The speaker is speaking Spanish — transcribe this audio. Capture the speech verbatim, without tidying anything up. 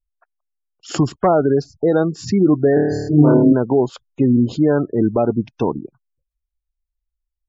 Sus padres eran Cyril Best y Marina Goss, que dirigían el Bar Victoria.